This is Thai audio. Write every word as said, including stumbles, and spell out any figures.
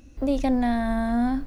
ดีกันนะ